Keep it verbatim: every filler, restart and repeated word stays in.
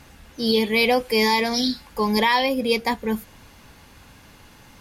y Guerrero quedaron con graves grietas profundas.